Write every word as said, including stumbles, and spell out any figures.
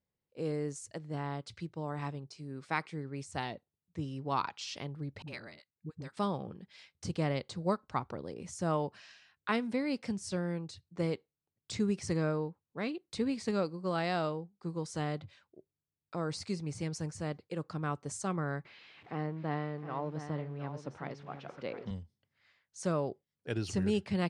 is that people are having to factory reset the watch and repair it with their phone to get it to work properly. So I'm very concerned that two weeks ago, right? Two weeks ago at Google I O, Google said, or excuse me, Samsung said it'll come out this summer. And then and all of a sudden we have a surprise watch update. Mm. So it is to weird. me, connect